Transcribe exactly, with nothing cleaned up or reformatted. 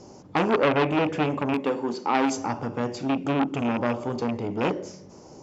Are you a regular train commuter whose eyes are perpetually glued to mobile phones and tablets?